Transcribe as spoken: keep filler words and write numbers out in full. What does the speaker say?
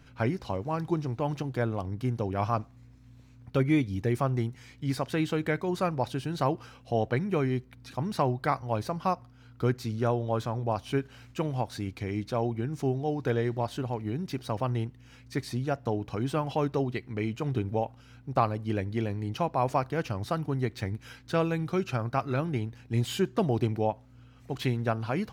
喺台灣觀眾當中嘅能見度有限。對於異地訓練，二十四歲嘅高山滑雪選手何炳睿感受格外深刻。佢自幼愛上滑雪，中學時期就遠赴奧地利滑雪學院接受訓練，即使一度腿傷開刀亦未中斷過。但係二零二零年初爆發嘅一場新冠疫情就令佢長達兩年連雪都冇掂過。目前人喺台